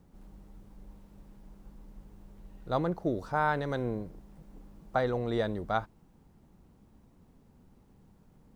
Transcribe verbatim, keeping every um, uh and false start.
แล้วมันขู่ฆ่าเนี่ยมันไปโรงเรียนอยู่ปะ